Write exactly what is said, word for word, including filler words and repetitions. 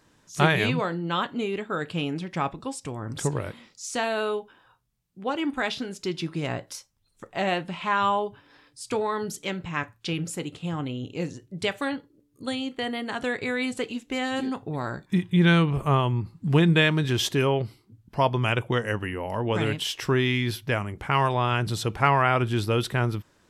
So I you am. are not new to hurricanes or tropical storms. Correct. So what impressions did you get of how storms impact James City County? Is differently than in other areas that you've been, or? You know, um, wind damage is still problematic wherever you are, whether right. it's trees, downing power lines. And so power outages, those kinds of